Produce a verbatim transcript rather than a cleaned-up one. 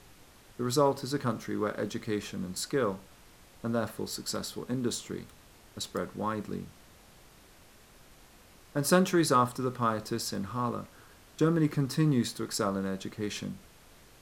The result is a country where education and skill, and therefore successful industry, are spread widely. And centuries after the pietists in Halle, Germany continues to excel in education.